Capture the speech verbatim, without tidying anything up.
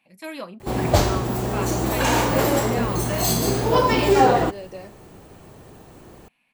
就是有一部分人啊，是吧？对对对对对。